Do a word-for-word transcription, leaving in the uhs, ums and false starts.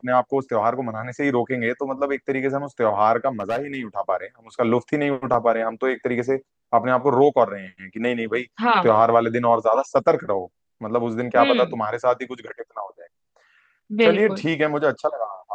अपने आप को उस त्योहार को मनाने से ही रोकेंगे तो मतलब एक तरीके से हम उस त्योहार का मजा ही नहीं उठा पा रहे हैं, हम उसका लुत्फ ही नहीं उठा पा रहे हैं। हम तो एक तरीके से अपने आप को रोक और रहे हैं कि नहीं नहीं भाई, हाँ। त्योहार वाले दिन और ज्यादा सतर्क रहो, मतलब उस दिन क्या पता हम्म। तुम्हारे साथ ही कुछ घटित ना हो जाए। चलिए बिल्कुल। ठीक है, मुझे अच्छा लगा